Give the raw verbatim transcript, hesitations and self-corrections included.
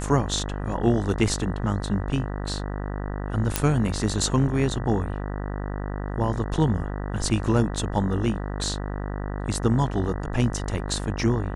frost over all the distant mountain peaks, and the furnace is as hungry as a boy, while the plumber, as he gloats upon the leaks, is the model that the painter takes for joy.